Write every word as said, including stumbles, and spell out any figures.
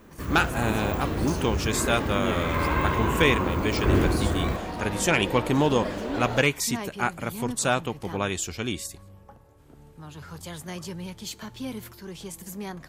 Ma eh, appunto c'è stata la conferma invece dei partiti tradizionali. In qualche modo la Brexit ha rafforzato popolari e socialisti. Może chociaż znajdziemy jakieś papiery, w których jest wzmianka